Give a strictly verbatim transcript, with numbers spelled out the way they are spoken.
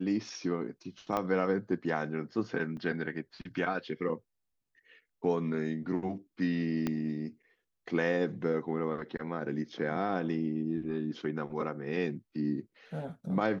bellissimo, che ti fa veramente piangere. Non so se è un genere che ti piace, però con i gruppi, club, come lo vuoi chiamare, liceali, i suoi innamoramenti. Certo. Ma è